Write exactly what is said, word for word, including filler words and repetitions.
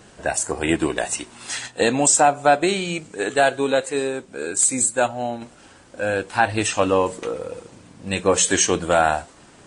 دستگاه‌های دولتی. مصوبه‌ای در دولت سیزدهم طرحش حالا نگاشته شد و